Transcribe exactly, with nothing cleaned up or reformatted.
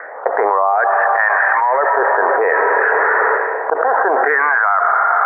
rods and smaller piston pins. The piston pins are